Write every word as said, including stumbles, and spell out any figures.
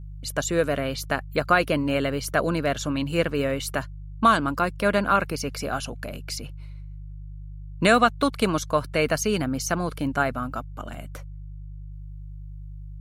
syövereistä ja kaikennielevistä universumin hirviöistä maailmankaikkeuden arkisiksi asukeiksi. Ne ovat tutkimuskohteita siinä, missä muutkin taivaankappaleet.